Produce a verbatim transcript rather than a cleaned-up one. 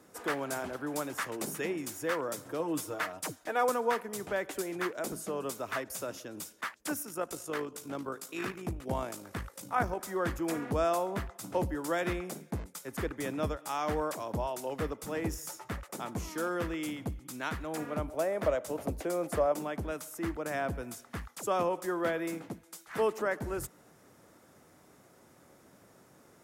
What's going on, everyone? It's Jose Zaragoza, and I want to welcome you back to a new episode of the Hype Sessions. This is episode number eighty-one. I hope you are doing well. Hope you're ready. It's going to be another hour of all over the place. I'm surely not knowing what I'm playing, but I pulled some tunes, so I'm like, let's see what happens. So I hope you're ready. Full track list.